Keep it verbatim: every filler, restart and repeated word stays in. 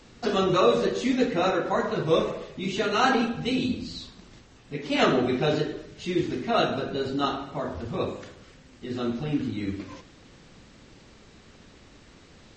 Among those that chew the cud or part the hoof, you shall not eat these. The camel, because it chews the cud but does not part the hoof, is unclean to you.